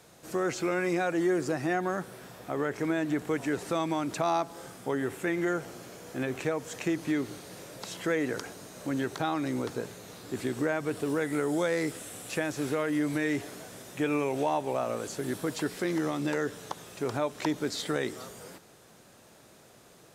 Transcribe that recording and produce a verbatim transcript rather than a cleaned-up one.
First, learning how to use the hammer, I recommend you put your thumb on top or your finger, and it helps keep you straighter when you're pounding with it. If you grab it the regular way, chances are you may get a little wobble out of it. So you put your finger on there to help keep it straight.